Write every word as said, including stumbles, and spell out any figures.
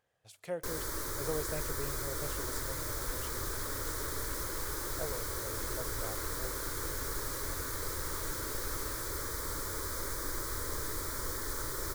Cast of characters. As always, thanks for being here. Thanks for listening. And I'll catch you. I will. Welcome back.